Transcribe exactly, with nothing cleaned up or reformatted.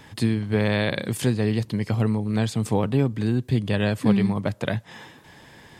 Du eh, friar ju jättemycket hormoner som får dig att bli piggare, får mm. dig att må bättre.